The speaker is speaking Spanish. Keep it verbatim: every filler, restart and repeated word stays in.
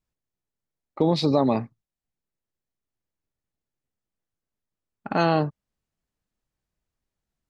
¿Cómo se llama? Ah,